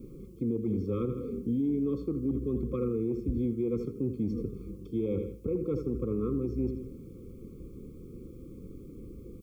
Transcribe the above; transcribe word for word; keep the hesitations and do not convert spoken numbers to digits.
que mobilizaram, e nosso orgulho quanto paranaense de ver essa conquista, que é para a educação do Paraná, mas em